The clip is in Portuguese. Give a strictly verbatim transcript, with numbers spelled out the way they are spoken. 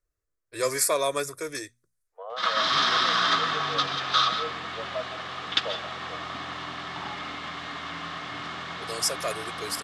Eu já ouvi falar, mas nunca vi. Mano, é excelente, recomendo. Recomendo. Vou fazer muito bom, muito bom. Vou dar uma sacada depois.